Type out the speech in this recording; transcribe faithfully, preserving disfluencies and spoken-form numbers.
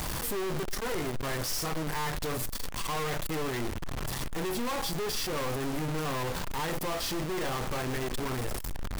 feel betrayed by a sudden act of harakiri. And if you watch this show, then you know I thought she'd be out by May twentieth.